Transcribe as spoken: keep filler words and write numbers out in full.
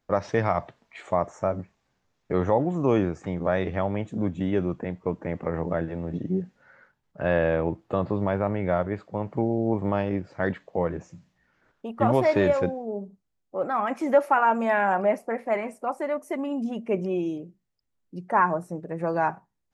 pra ser rápido, de fato, sabe? Eu jogo os dois, assim, vai realmente do dia, do tempo que eu tenho pra jogar ali no dia. É, o- tanto os mais amigáveis quanto os mais hardcore, assim. E E qual você? seria Você o. o- Não, antes de eu falar minha, minhas preferências, qual seria o que você me indica de, de carro, assim, para jogar?